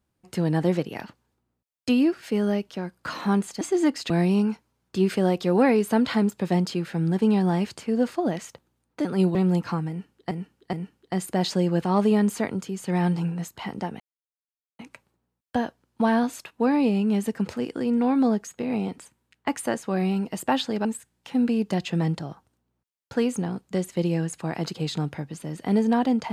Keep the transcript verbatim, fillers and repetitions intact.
To another video. Do you feel like you're constant? This is extra worrying. Do you feel like your worries sometimes prevent you from living your life to the fullest? That's extremely common, and, and especially with all the uncertainty surrounding this pandemic. But whilst worrying is a completely normal experience, excess worrying, especially about things, can be detrimental. Please note this video is for educational purposes and is not intended